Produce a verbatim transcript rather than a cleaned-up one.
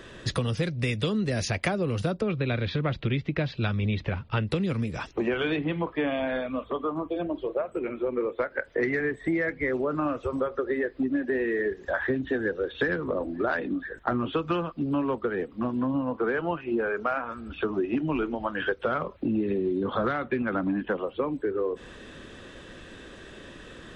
Es conocer de dónde ha sacado los datos de las reservas turísticas la ministra. Antonio Hormiga. Pues ya le dijimos que nosotros no tenemos esos datos, que no sé dónde los saca. Ella decía que, bueno, son datos que ella tiene de agencias de reserva online. A nosotros no lo creemos, no, no, no lo creemos y además se lo dijimos, lo hemos manifestado y, eh, y ojalá tenga la ministra razón, pero...